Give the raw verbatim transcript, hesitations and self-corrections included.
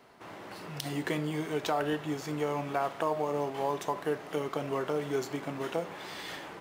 You can use, uh, charge it using your own laptop or a wall socket uh, converter, U S B converter.